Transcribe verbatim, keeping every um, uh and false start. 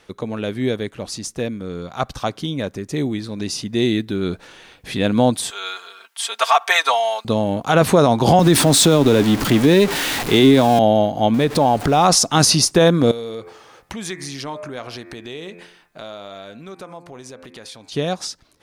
comme on l'a vu avec leur système App Tracking A T T, où ils ont décidé de finalement de se, de se draper dans, dans, à la fois dans grands défenseurs de la vie privée et en, en mettant en place un système euh, plus exigeant que le R G P D, euh, notamment pour les applications tierces.